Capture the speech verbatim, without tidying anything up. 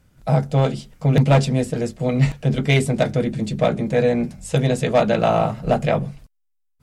actori, cum le place mie să le spun, pentru că ei sunt actorii principali din teren, să vină să-i vadă la, la treabă.